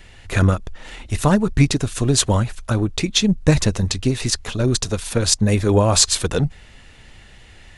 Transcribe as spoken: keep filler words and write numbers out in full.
Come up, if I were Peter the Fuller's wife, I would teach him better than to give his clothes to the first knave who asks for them.